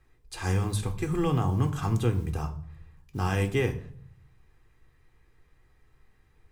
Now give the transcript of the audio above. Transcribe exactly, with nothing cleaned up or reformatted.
자연스럽게 흘러나오는 감정입니다. 나에게